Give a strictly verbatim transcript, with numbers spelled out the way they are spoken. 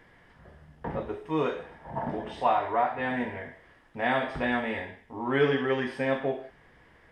of the foot will slide right down in there. Now it's down in. Really, really simple.